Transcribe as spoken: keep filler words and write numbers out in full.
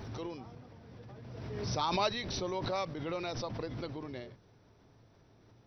करून सामाजिक सलोखा बिघडवण्याचा प्रयत्न करू नये.